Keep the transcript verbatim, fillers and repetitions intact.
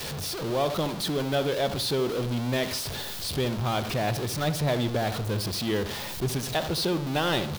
So welcome to another episode of the Next Spin podcast. It's nice to have you back with us this year. This is episode nine.